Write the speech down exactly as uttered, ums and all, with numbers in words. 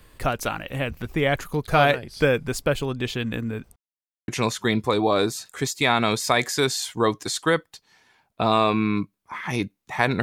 cuts on it. It had the theatrical cut, oh, nice. the the special edition, and the original screenplay was Cristiano Seixas wrote the script. Um, I hadn't